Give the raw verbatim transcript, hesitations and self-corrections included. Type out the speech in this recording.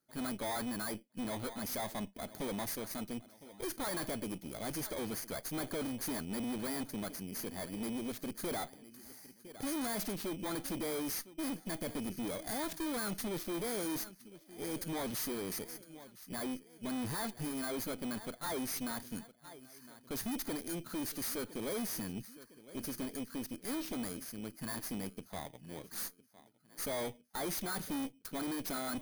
in my garden and I, you know, hurt myself, I'm, I pull a muscle or something, it's probably not that big a deal. I just overstretch. You might go to the gym. Maybe you ran too much than you should have. Maybe you lifted a kid up. Pain lasting for one or two days, eh, not that big a deal. After around two or three days, it's more of a serious issue. Now, you, when you have pain, I always recommend put ice, not heat. Because heat's going to increase the circulation, which is going to increase the inflammation, which can actually make the problem worse. So, ice, not heat, twenty minutes on,